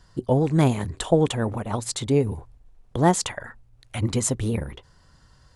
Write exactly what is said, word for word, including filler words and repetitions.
The old man told her what else to do, blessed her, and disappeared.